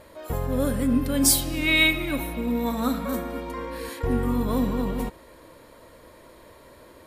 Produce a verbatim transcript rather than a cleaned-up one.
混沌虚幻落